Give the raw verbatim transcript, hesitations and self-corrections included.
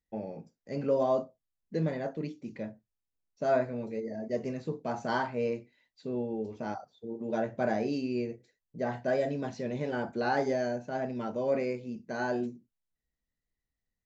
englobado de manera turística, ¿sabes? Como que ya, ya tiene sus pasajes, su, o sea, sus lugares para ir, ya está, hay animaciones en la playa, ¿sabes? Animadores y tal.